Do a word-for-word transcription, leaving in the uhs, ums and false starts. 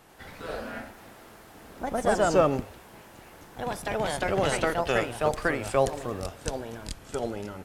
Let's, Let's um, um, I don't want to start, I want to start, I want to start the felt pretty felt for the filming on filming on.